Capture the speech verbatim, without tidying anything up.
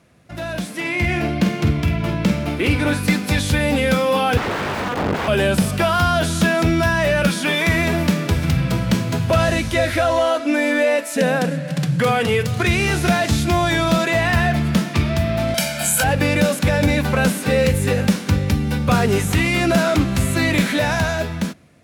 И грустит в тишине поле скошенной ржи. По реке холодный ветер гонит призрачную рябь. За березками в просвете по низинам сырых ляг.